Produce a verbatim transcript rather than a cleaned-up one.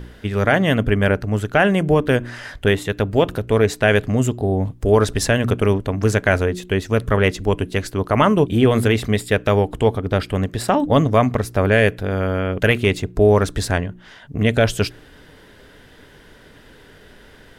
видел ранее, например, это музыкальные боты, то есть это бот, который ставит музыку по расписанию, которое там, вы заказываете. То есть вы отправляете боту текстовую команду, и он в зависимости от того, кто когда что написал, он вам проставляет э, треки эти по расписанию. Мне кажется, что